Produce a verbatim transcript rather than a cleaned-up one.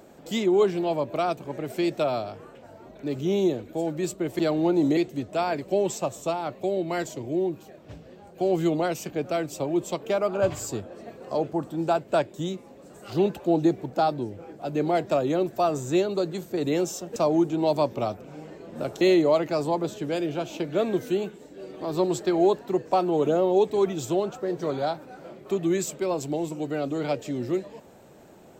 Que hoje em Nova Prata, com a prefeita Neguinha, com o vice-prefeito há um ano e meio, Vitali, com o Sassá, com o Márcio Runk, com o Vilmar, secretário de Saúde, só quero agradecer a oportunidade de estar aqui, junto com o deputado Ademar Traiano, fazendo a diferença na saúde de Nova Prata. Daqui a hora que as obras estiverem já chegando no fim, nós vamos ter outro panorama, outro horizonte para a gente olhar, tudo isso pelas mãos do governador Ratinho Júnior.